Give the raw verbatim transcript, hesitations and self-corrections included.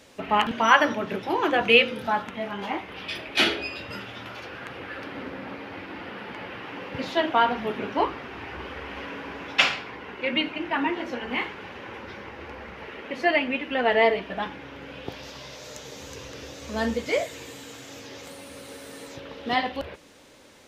பா பாதம் போட்டிருக்கோம், அதை அப்படியே பார்த்துட்டே வாங்க. கிருஷ்ணர் பாதம் போட்டிருக்கோம், எப்படி இருக்குன்னு கமெண்ட்ல சொல்லுங்க. கிருஷ்ணர் எங்கள் வீட்டுக்குள்ளே வர்றாரு. இப்போ தான் வந்துட்டு மேலே